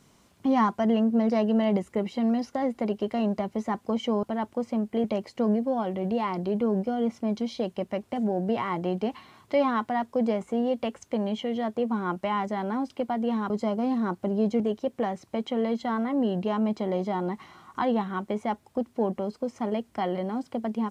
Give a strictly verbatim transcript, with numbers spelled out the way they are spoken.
यहाँ पर लिंक मिल जाएगी मेरे डिस्क्रिप्शन में उसका। इस तरीके का इंटरफेस आपको शो पर आपको सिंपली टेक्स्ट होगी वो ऑलरेडी एडिड होगी और इसमें जो शेक इफेक्ट है वो भी एडिड है। तो यहाँ पर आपको जैसे ये टेक्स्ट फिनिश हो जाती है वहाँ पे आ जाना। उसके बाद यहाँ हो जाएगा, यहाँ पर ये जो देखिए प्लस पे चले जाना है, मीडिया में चले जाना है और यहाँ पे से आपको कुछ फ़ोटोज़ को सेलेक्ट कर लेना। उसके बाद यहाँ